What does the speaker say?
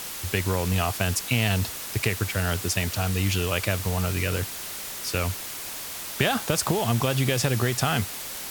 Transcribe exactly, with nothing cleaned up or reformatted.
a big role in the offense and the kick returner at the same time. They usually like having one or the other. So yeah, that's cool. I'm glad you guys had a great time.